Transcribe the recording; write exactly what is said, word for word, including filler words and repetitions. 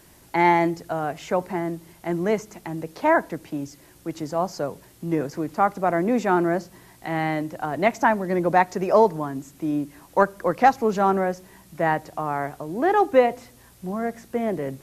and uh, Chopin and Liszt and the character piece, which is also new. So we've talked about our new genres, and uh, next time we're going to go back to the old ones, the or orchestral genres that are a little bit more expanded